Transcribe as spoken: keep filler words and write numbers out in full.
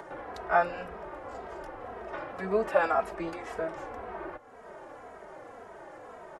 and we will turn out to be useless.